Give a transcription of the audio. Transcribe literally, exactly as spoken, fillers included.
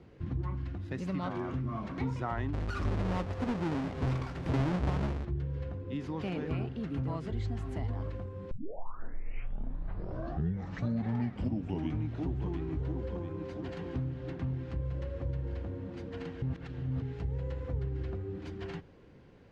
Festival Dizajn, izložbe, te ve i video, pozorišna scena, kulturni krugovi, kulturni krugovi,